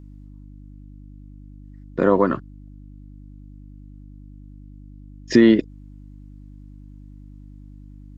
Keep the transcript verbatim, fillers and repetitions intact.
Pero bueno, sí,